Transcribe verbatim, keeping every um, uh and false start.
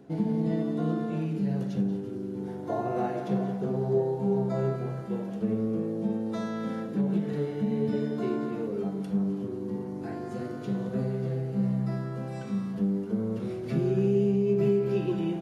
tôi đi theo chồng, bỏ lại cho tôi một một mình, nỗi lên tình yêu lòng thầm anh dành cho em. Khi